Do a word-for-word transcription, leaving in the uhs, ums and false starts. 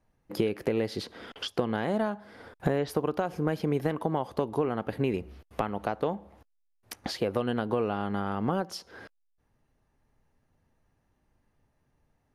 και εκτελέσεις στον αέρα. Ε, στο πρωτάθλημα είχε μηδέν κόμμα οκτώ γκολ ανά παιχνίδι πάνω κάτω. Σχεδόν ένα γκολ ανά μάτς.